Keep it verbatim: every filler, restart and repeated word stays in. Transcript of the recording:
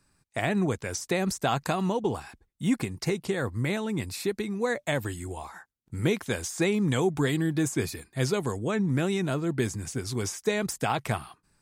And with the Stamps dot com mobile app, you can take care of mailing and shipping wherever you are. Make the same no-brainer decision as over one million other businesses with Stamps dot com.